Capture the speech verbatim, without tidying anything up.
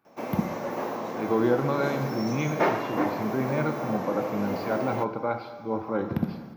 El gobierno debe imprimir el suficiente dinero como para financiar las otras dos reglas.